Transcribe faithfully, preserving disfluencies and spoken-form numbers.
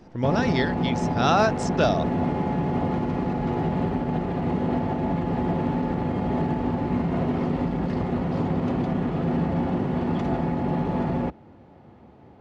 From what I hear, he's hot stuff.